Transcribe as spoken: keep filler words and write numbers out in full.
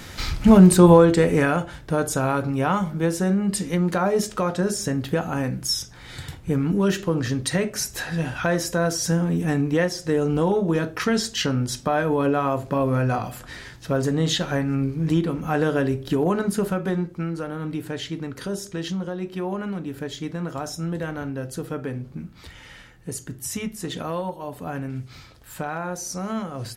Und so wollte er dort sagen, ja, wir sind im Geist Gottes, sind wir eins. Im ursprünglichen Text heißt das, and yes, they'll know we are Christians by our love, by our love. Es war also nicht ein Lied, um alle Religionen zu verbinden, sondern um die verschiedenen christlichen Religionen und die verschiedenen Rassen miteinander zu verbinden. Es bezieht sich auch auf einen Vers aus